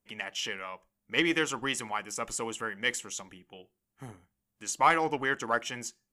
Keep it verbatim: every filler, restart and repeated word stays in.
that shit up. Maybe there's a reason why this episode was very mixed for some people. Despite all the weird directions,